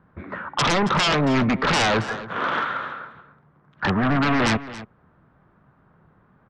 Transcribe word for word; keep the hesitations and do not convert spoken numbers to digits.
I am calling you because I really, really like you.